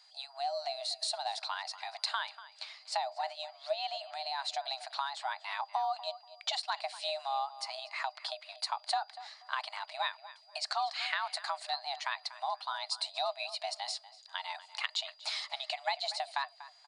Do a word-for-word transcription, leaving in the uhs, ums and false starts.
you will lose some of those clients over time. So whether you really, really are struggling for clients right now, or you'd just like a few more to help keep you topped up, I can help you out. It's called How to Confidently Attract More Clients to Your Beauty Business. I know, catchy. And you can register for